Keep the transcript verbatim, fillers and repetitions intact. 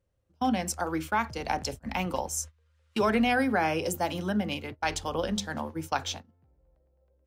Components are refracted at different angles. The ordinary ray is then eliminated by total internal reflection.